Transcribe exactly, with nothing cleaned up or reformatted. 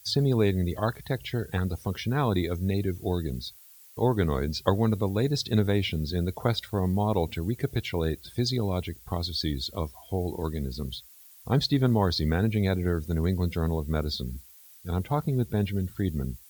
simulating the architecture and the functionality of native organs. Organoids are one of the latest innovations in the quest for a model to recapitulate physiologic processes of whole organisms. I'm Stephen Morrissey, Managing Editor of the New England Journal of Medicine, and I'm talking with Benjamin Friedman,